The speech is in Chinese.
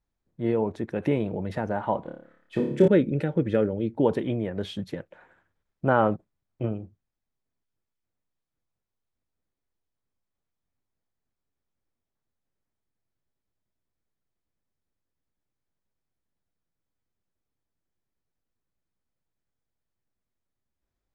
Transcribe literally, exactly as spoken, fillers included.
也有这个电影我们下载好的，就就会应该会比较容易过这一年的时间。那嗯，